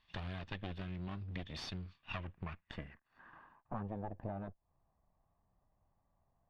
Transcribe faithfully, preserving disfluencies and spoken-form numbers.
hayata gözden yuman bir isim Howard McKay. Önceleri planet